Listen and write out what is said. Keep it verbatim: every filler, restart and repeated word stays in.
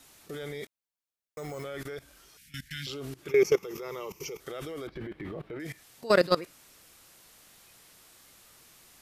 Juliani, ono je gde kažem trideset dana od početka radova da će biti gotovi. Ko redovi?